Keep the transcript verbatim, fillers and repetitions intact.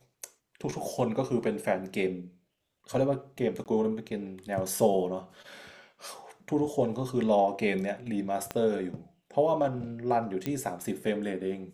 ทุกๆคนก็คือเป็นแฟนเกมเขาเรียกว่าเกมสกูลเป็นเกมแนวโซลเนาะทุกๆคนก็คือรอเกมเนี้ยรีมาสเตอร์อยู่เพราะว่ามันรันอยู่ที่สามสิบเฟรมเรทเอง